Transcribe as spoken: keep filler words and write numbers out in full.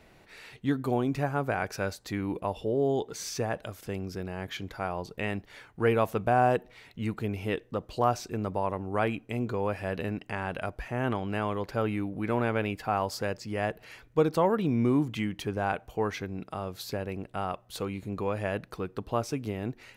you're going to have access to a whole set of things in action tiles. And right off the bat, you can hit the plus in the bottom right and go ahead and add a panel. Now it'll tell you we don't have any tile sets yet, but it's already moved you to that portion of setting up. So you can go ahead, click the plus again,